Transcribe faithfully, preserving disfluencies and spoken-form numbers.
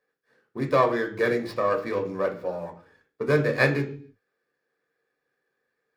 We thought we were getting Starfield and Redfall, but then to end it